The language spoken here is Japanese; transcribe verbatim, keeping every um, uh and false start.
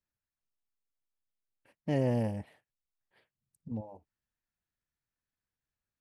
ええ、もう